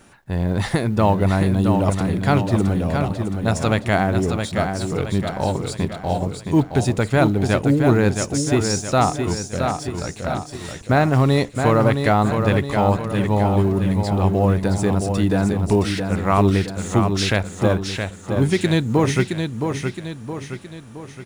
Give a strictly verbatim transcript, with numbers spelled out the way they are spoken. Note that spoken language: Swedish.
eh, dagarna innan julafton, kanske till och med lördag. Nästa vecka är nästa vecka är för ett nytt avsnitt av Uppesittarkväll, det vill säga årets sista uppesittarkväll. Men hörni, förra veckan, delikat i vanlig ordning som det har varit den senaste tiden, börsrallyt fortsätter. Vi fick ett nytt börs, ett nytt börs, ett nytt börs, ett nytt börs.